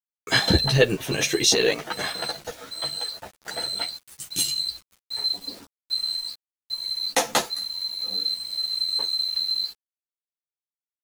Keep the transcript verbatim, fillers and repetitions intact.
it hadn't finished resetting.